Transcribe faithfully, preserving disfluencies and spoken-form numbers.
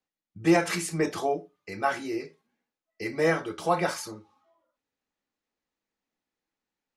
Béatrice Métraud est mariée et mère de trois garçons.